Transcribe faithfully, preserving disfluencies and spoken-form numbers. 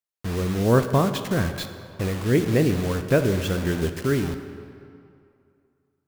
There were more fox tracks and a great many more feathers under the tree.